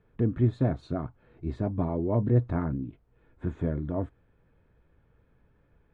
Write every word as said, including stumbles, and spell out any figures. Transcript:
en prinsessa, Isabeau av Bretagne, förföljd av